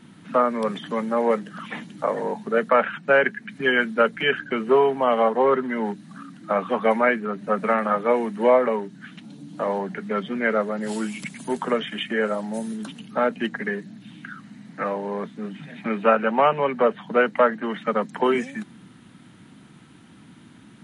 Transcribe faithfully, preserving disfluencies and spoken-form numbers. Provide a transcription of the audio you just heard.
سانول سونول او خدای پاک خیر کې د پیښ کې زو ما غرور میو هغه غمای د دران هغه دواړو او د بازونه را باندې وکړه شي را مو ساتي کړي او ظالمان ول بس خدای پاک دې ور سره پوي